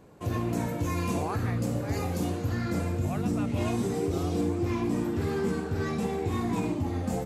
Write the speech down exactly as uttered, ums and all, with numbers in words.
Bỏ hàng luôn bác. Bỏ lắm ba bốn.